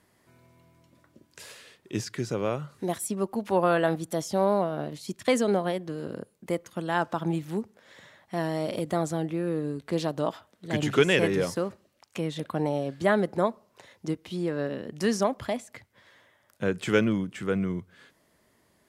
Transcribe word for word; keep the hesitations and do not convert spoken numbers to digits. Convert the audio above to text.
Est-ce que ça va? Merci beaucoup pour euh, l'invitation. Euh, je suis très honorée de, d'être là parmi vous euh, et dans un lieu que j'adore. Que tu connais d'ailleurs. Sceaux, que je connais bien maintenant, depuis euh, deux ans presque. Euh, tu vas nous, tu vas nous,